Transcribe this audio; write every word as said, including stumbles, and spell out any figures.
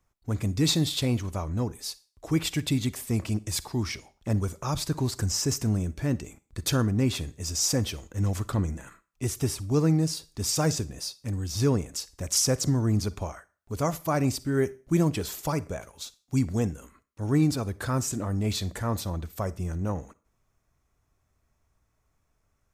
When conditions change without notice, quick strategic thinking is crucial, and with obstacles consistently impending, determination is essential in overcoming them. It's this willingness, decisiveness, and resilience that sets Marines apart. With our fighting spirit, we don't just fight battles, we win them. Marines are the constant our nation counts on to fight the unknown.